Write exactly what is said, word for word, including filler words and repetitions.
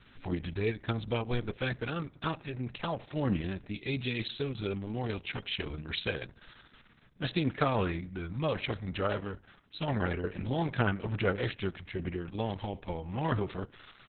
for you today that comes by way of the fact that I'm out in California at the A J Souza Memorial Truck Show in Merced. My esteemed colleague, the motor trucking driver, songwriter, and longtime Overdrive Extra contributor, Long Haul Paul Marhofer,